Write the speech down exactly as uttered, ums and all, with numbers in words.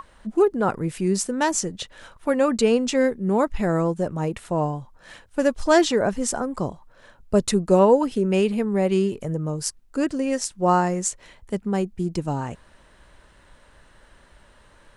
would not refuse the message, for no danger nor peril that might fall, for the pleasure of his uncle. But to go he made him ready in the most goodliest wise that might be devised.